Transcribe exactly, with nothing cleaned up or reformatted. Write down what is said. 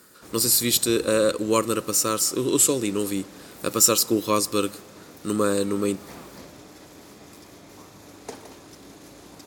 Não sei se viste uh, o Warner a passar-se, eu, eu só li, não vi, a passar-se com o Rosberg numa... numa